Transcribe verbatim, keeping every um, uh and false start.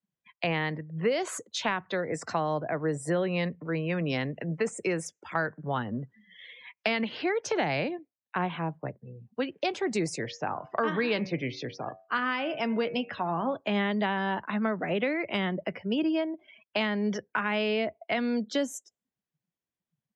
And this chapter is called A Resilient Reunion. And this is part one. And here today, I have Whitney. Would you introduce yourself or uh, reintroduce yourself? I am Whitney Call, and uh, I'm a writer and a comedian. And I am just